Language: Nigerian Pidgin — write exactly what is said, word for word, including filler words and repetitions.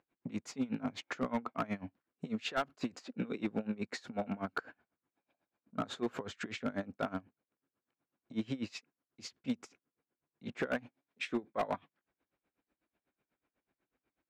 the thing na strong iron. Him sharp teeth no even make small mark. Na so frustration enter am. E hiss, e spit, e try show power.